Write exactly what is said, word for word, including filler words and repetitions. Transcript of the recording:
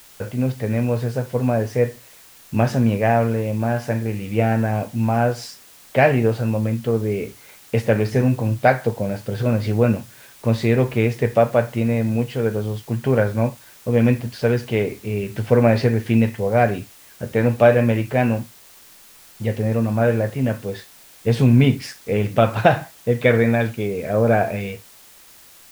latinos tenemos esa forma de ser más amigable, más sangre liviana, más cálidos al momento de establecer un contacto con las personas. Y bueno, considero que este papa tiene mucho de las dos culturas, ¿no? Obviamente tú sabes que eh, tu forma de ser define tu hogar y al tener un padre americano y a tener una madre latina, pues es un mix. El papa, el cardenal que ahora... eh,